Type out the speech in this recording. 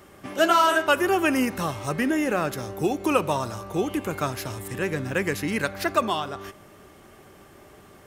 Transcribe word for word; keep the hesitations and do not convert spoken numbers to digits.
పదిరవనీత అభినయ రాజా గోకుల బాల కోటి ప్రకాశ విరగ నరగ శ్రీ రక్షకమాల